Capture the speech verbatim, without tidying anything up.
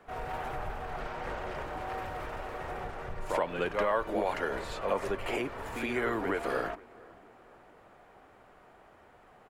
From the dark waters of the Cape Fear River